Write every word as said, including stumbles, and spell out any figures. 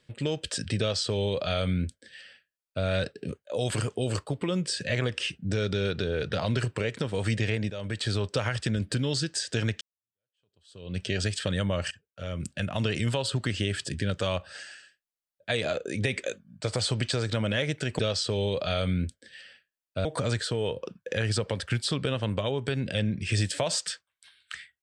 loopt, die dat zo um, uh, over, overkoepelend eigenlijk de, de, de, de andere projecten, of, of iedereen die dan een beetje zo te hard in een tunnel zit, er een keer of zo een keer zegt van ja, maar um, en andere invalshoeken geeft. Ik denk dat dat ah ja, ik denk dat dat zo'n beetje, als ik naar mijn eigen trek, dat zo um, uh, ook als ik zo ergens op aan het knutselen ben of aan het bouwen ben en je zit vast.